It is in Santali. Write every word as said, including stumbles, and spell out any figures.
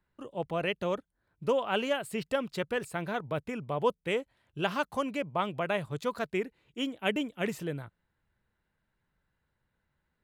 ᱴᱩᱨ ᱚᱯᱟᱨᱮᱴᱚᱨ ᱫᱚ ᱟᱞᱮᱭᱟᱜ ᱥᱤᱥᱴᱚᱢ ᱪᱮᱯᱮᱞ ᱥᱟᱸᱜᱷᱟᱨ ᱵᱟᱹᱛᱤᱞ ᱵᱟᱵᱚᱫᱛᱮ ᱞᱟᱦᱟ ᱠᱷᱚᱱ ᱜᱮ ᱵᱟᱝ ᱵᱟᱰᱟᱭ ᱦᱚᱪᱚ ᱠᱷᱟᱹᱛᱤᱨ ᱤᱧ ᱟᱹᱰᱤᱧ ᱟᱹᱲᱤᱥ ᱞᱮᱱᱟ ᱾